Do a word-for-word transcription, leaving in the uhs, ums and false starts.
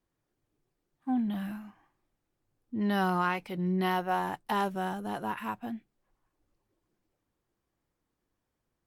Oh no. No, I could never, ever let that happen.